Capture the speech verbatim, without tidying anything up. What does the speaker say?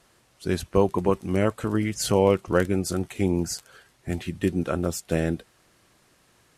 They spoke about Mercury, Saul, dragons and kings, and he didn't understand.